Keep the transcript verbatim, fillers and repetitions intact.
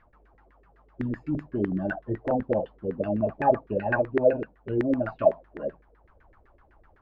Il sistema è composto da una parte hardware e una software.